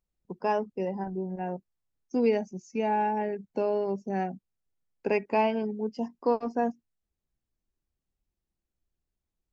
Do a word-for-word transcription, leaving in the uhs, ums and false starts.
enfocados que dejan de un lado su vida social, todo, o sea, recaen en muchas cosas